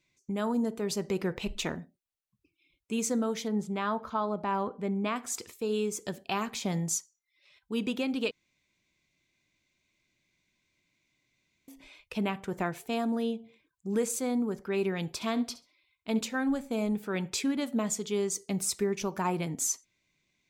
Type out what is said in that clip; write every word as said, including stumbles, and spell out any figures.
knowing that there's a bigger picture. These emotions now call about the next phase of actions. We begin to get connect with our family, listen with greater intent, and turn within for intuitive messages and spiritual guidance.